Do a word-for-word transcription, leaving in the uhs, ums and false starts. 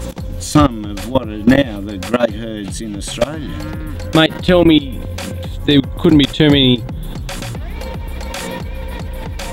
some of what are now the great herds in Australia. Mate, tell me there couldn't be too many